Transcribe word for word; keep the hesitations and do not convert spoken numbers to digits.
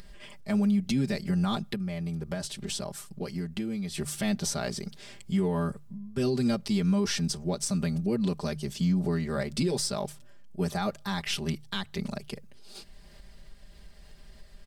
And when you do that, you're not demanding the best of yourself. What you're doing is you're fantasizing. You're building up the emotions of what something would look like if you were your ideal self without actually acting like it.